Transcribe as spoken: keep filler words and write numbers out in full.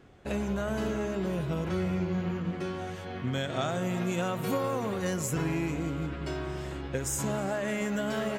אינה אלה הרים, מאין יבוא עזרי, אשא עיני